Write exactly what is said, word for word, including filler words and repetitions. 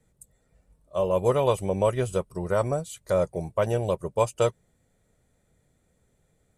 Elabora les memòries de programes que acompanyen la proposta.